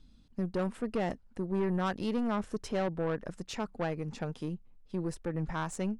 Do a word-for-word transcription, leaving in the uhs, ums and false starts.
Now don't forget that we are not eating off the tailboard of the chuck wagon, Chunky, he whispered in passing.